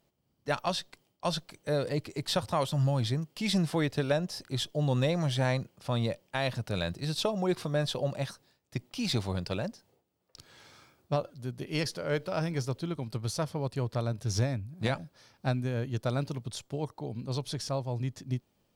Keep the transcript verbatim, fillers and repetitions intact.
ja, als ik, als ik, uh, ik, ik zag trouwens nog een mooie zin. Kiezen voor je talent is ondernemer zijn van je eigen talent. Is het zo moeilijk voor mensen om echt te kiezen voor hun talent? Wel, de, de eerste uitdaging is natuurlijk om te beseffen wat jouw talenten zijn. Ja. Hè? En de, je talenten op het spoor komen. Dat is op zichzelf al niet, niet